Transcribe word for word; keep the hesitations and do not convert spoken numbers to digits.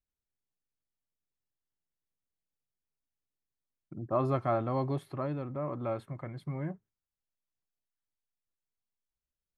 انت قصدك على اللي هو جوست رايدر ده، ولا اسمه كان اسمه ايه؟